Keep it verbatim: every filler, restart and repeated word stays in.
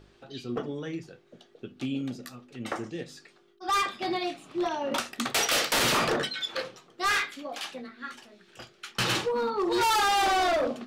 is a little laser that beams up into the disc. Well, that's going to explode. That's what's going to happen. Whoa! Whoa!